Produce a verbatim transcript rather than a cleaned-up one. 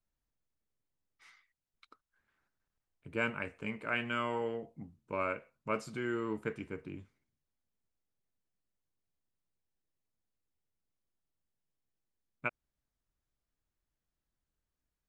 Again, I think I know, but let's do fifty fifty.